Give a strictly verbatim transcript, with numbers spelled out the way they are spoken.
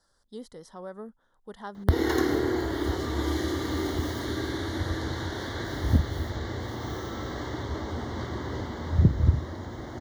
Eustace, however, would have no...